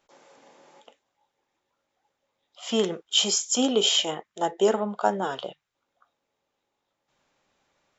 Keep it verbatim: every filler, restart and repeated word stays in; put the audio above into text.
фильм чистилище на первом канале